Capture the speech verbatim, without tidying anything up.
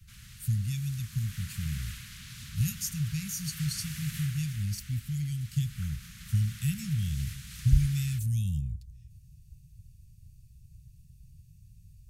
forgiven the perpetrator. That's the basis for seeking forgiveness before Yom Kippur from anyone who we may have wronged.